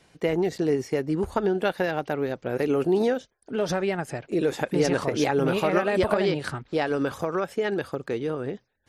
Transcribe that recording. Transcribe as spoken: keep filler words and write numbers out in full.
años y le decía, dibújame un traje de Agatha Ruiz de Prada. Y los niños lo sabían hacer. Y lo sabían hacer. Y a lo mejor lo, y, oye, y a lo mejor lo hacían mejor que yo, ¿eh?